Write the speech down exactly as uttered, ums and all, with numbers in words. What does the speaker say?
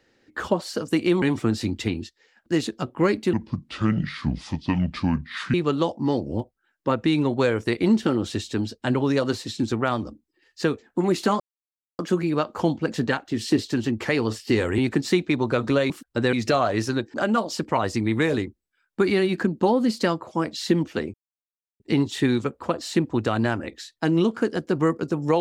costs of the influencing teams. There's a great deal of potential for them to achieve a lot more by being aware of their internal systems and all the other systems around them. So when we start talking about complex adaptive systems and chaos theory, you can see people go glazed and there these dies, and, and not surprisingly, really. But, you know, you can boil this down quite simply into quite simple dynamics and look at, at, the, at the role